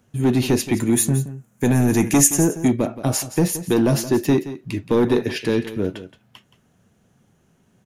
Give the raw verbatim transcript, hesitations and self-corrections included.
würde ich es begrüßen, wenn ein Register über asbestbelastete Gebäude erstellt wird.